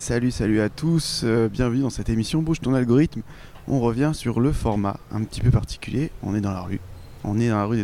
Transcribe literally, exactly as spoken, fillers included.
Salut, salut à tous, euh, bienvenue dans cette émission Bouge ton algorithme. On revient sur le format un petit peu particulier, on est dans la rue, on est dans la rue des